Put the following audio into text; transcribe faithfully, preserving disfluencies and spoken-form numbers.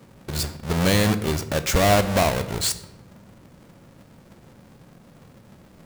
The man is a tribologist.